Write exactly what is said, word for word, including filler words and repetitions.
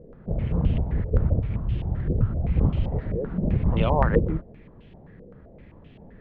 They are. They do.